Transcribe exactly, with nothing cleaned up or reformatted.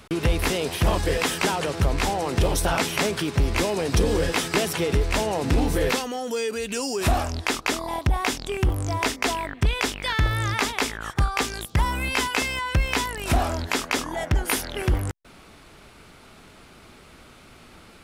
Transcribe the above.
They think, pump it, louder, come on, don't stop, and keep it going, do it. Let's get it on, move it. Come on, baby, do it. La da dee da da dee da. On the stereo, stereo, let the speak.